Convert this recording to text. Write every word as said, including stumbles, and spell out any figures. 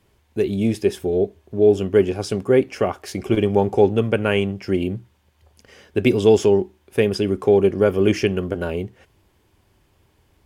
that he used this for, Walls and Bridges, has some great tracks, including one called Number Nine Dream. The Beatles also famously recorded Revolution Number Nine.